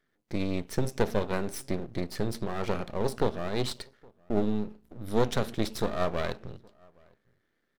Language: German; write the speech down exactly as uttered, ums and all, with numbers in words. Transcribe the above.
Die Zinsdifferenz, die, die Zinsmarge hat ausgereicht, um wirtschaftlich zu arbeiten.